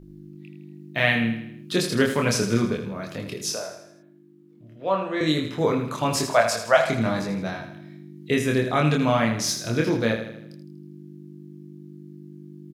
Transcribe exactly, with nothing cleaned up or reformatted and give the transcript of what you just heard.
And just to riff on this a little bit more, I think it's uh, one really important consequence of recognizing that is that it undermines a little bit